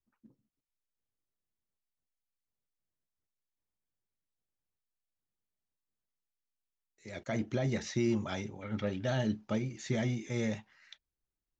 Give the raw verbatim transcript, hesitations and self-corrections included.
Eh, acá hay playas, sí, hay, en realidad el país, sí hay, eh,